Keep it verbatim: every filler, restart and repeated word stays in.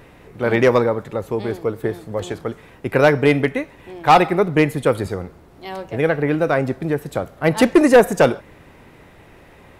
ఇట్లా రెడీ అవ్వాలి కాబట్టి ఇట్లా సోప్ వేసుకోవాలి, ఫేస్ వాష్ చేసుకోవాలి, ఇక్కడ దాకా బ్రెయిన్ పెట్టి కార్ ఎక్కిన తర్వాత బ్రెయిన్ స్విచ్ ఆఫ్ చేసేవాడిని. ఎందుకంటే అక్కడికి వెళ్తే ఆయన చెప్పింది చేస్తే చాలు, ఆయన చెప్పింది చేస్తే చాలు.